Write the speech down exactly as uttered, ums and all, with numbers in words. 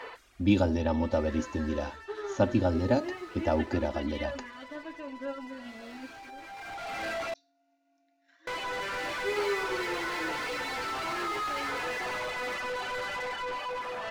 Bi galdera mota bereizten dira, zati galderak eta aukera galderak.